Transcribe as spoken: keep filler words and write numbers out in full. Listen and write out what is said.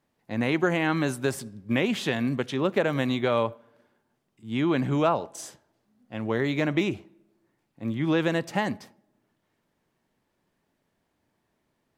And Abraham is this nation, but you look at him and you go, you and who else? And where are you going to be? And you live in a tent.